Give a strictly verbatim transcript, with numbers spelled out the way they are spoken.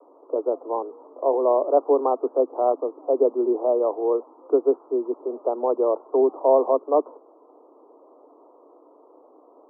kezet van, ahol a református egyház az egyedüli hely, ahol közösségi szinten magyar szót hallhatnak.